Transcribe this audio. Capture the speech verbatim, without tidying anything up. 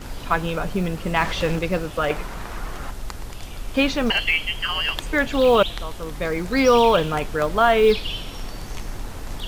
talking about human connection, because it's like Keisha is spiritual, it's also very real and like real life.